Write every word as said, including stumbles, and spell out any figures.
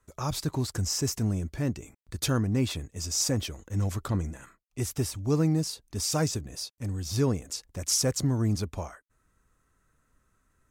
The obstacles consistently impending, determination is essential in overcoming them. It's this willingness, decisiveness, and resilience that sets Marines apart.